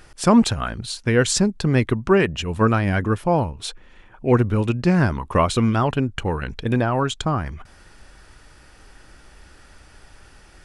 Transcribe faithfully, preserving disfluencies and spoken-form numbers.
Sometimes they are sent to make a bridge over Niagara Falls, or to build a dam across a mountain torrent in an hour's time.